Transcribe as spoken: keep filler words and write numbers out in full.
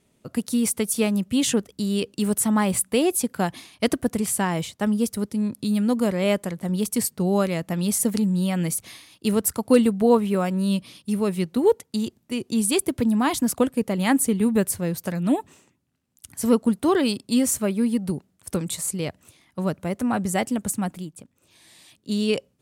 какие статьи они пишут, и, и вот сама эстетика — это потрясающе. Там есть вот и, и немного ретро, там есть история, там есть современность. И вот с какой любовью они его ведут, и, ты, и здесь ты понимаешь, насколько итальянцы любят свою страну, свою культуру и свою еду в том числе. Вот, поэтому обязательно посмотрите. И